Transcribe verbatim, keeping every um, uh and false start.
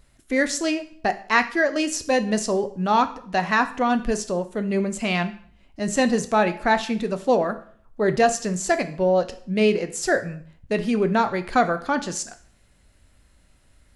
Fiercely but accurately sped missile knocked the half-drawn pistol from Newman's hand and sent his body crashing to the floor, where Dustin's second bullet made it certain that he would not recover consciousness.